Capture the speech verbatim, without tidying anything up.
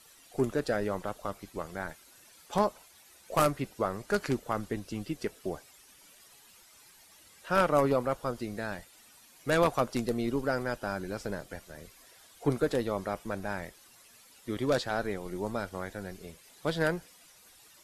คุณก็จะยอมรับความผิดหวังได้เพราะความผิดหวังก็คือความเป็นจริงที่เจ็บปวดถ้าเรายอมรับความจริงได้แม้ว่าความจริงจะมีรูปร่างหน้าตาหรือลักษณะแบบไหนคุณก็จะยอมรับมันได้อยู่ที่ว่าช้าเร็วหรือว่ามากน้อยเท่านั้นเองเพราะฉะนั้น